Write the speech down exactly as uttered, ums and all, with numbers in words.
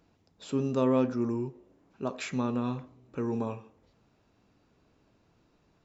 Sundarajulu Lakshmana Perumal